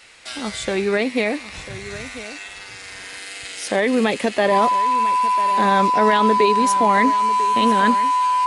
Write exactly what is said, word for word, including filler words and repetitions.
I'll show you right here. I'll show you right here. Sorry, we might cut that out. Sorry, we might cut that out. Um, around the baby's um, horn. Around the baby's Hang on. Horn.